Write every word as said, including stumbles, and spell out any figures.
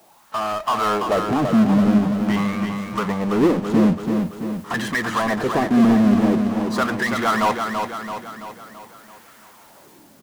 uh, other like monkeys being living in the room. I just made this random seven things you gotta know.